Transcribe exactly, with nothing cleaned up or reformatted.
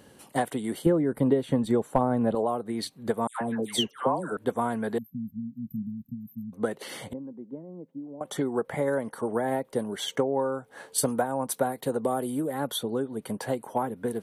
After you heal your conditions, you'll find that a lot of these divine divine medicines. But in the beginning, if you want to repair and correct and restore some balance back to the body, you absolutely can take quite a bit of